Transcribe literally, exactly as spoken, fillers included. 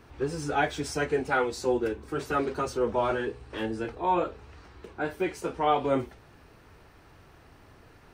This is actually second time we sold it. First time the customer bought it and he's like, oh, I fixed the problem.